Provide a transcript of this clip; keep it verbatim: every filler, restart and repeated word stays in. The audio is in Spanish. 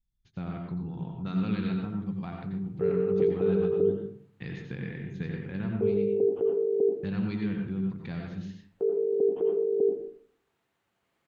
Estaba como dándole lata a mi papá que me comprara una figura de Batman. Este, se- era muy, era muy divertido porque a veces